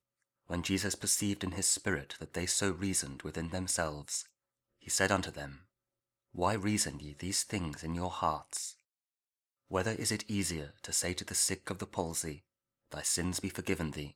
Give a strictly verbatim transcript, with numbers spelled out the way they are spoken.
When Jesus perceived in his spirit that they so reasoned within themselves, he said unto them, Why reason ye these things in your hearts? Whether is it easier to say to the sick of the palsy, Thy sins be forgiven thee,